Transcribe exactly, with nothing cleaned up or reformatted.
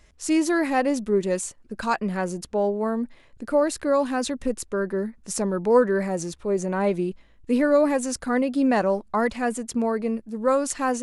Caesar had his Brutus, the cotton has its bollworm, the chorus girl has her Pittsburgher, the summer boarder has his poison ivy, the hero has his Carnegie medal, art has its Morgan, the rose has